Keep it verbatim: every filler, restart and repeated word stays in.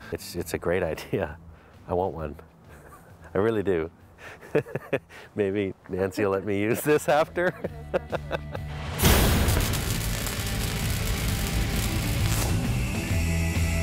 It's, it's a great idea. I want one. I really do. Maybe Nancy will let me use this after.